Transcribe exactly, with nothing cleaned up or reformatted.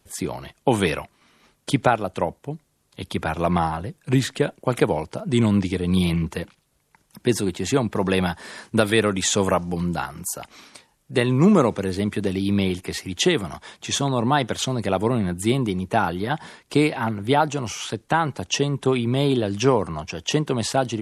ovvero chi parla troppo e chi parla male rischia qualche volta di non dire niente. Penso che ci sia un problema davvero di sovrabbondanza. Del numero, per esempio, delle email che si ricevono. Ci sono ormai persone che lavorano in aziende in Italia che viaggiano su settanta cento email al giorno, cioè cento messaggi